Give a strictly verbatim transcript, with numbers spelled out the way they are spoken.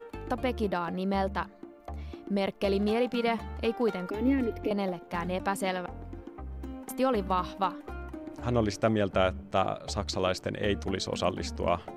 Pegidaan nimeltä. Merkelin mielipide ei kuitenkaan jäänyt kenellekään epäselvä. Oli vahva. Hän oli sitä mieltä, että saksalaisten ei tulisi osallistua